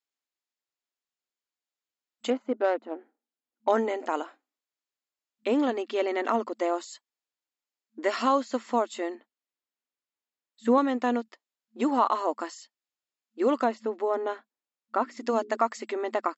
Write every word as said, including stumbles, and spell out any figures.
Jessie Burton, Onnen talo. Englanninkielinen alkuteos. The House of Fortune. Suomentanut Juha Ahokas. Julkaistu vuonna kaksituhattakaksikymmentäkaksi.